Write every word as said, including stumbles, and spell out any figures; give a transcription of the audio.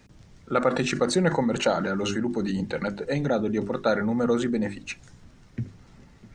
La partecipazione commerciale allo sviluppo di Internet è in grado di apportare numerosi benefici.